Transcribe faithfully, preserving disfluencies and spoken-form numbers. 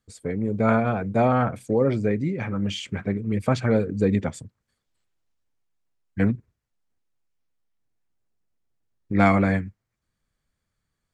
بس فاهمني، ده ده في ورش زي دي احنا مش محتاجين، ما ينفعش حاجه زي دي تحصل. فاهم؟ لا ولا يهم.